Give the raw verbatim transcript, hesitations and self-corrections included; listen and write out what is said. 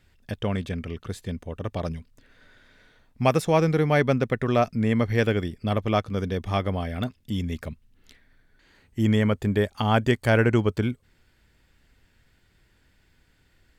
Attorney general Christian Porter പറഞ്ഞു. മതസ്വാതന്ത്ര്യവുമായി ബന്ധപ്പെട്ടുള്ള നിയമഭേദഗതി നടപ്പിലാക്കുന്നതിന്റെ ഭാഗമായാണ് ഈ നീക്കം. ഈ നിയമത്തിന്റെ ആദ്യ കരട് രൂപത്തിൽ